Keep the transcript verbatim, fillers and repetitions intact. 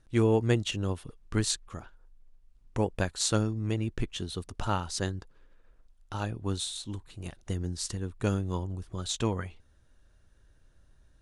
Your mention of Biskra brought back so many pictures of the past, and I was looking at them instead of going on with my story.